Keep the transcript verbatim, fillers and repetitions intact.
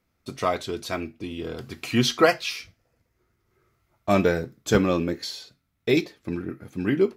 to try to attempt the uh, the Q scratch on the Terminal Mix eight from from Reloop.